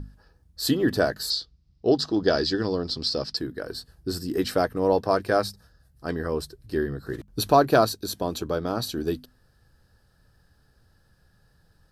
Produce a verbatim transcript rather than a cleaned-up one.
Senior techs, old school guys, you're going to learn some stuff too, guys. This is the H V A C Know-It-All podcast. I'm your host, Gary McCready. This podcast is sponsored by Master. They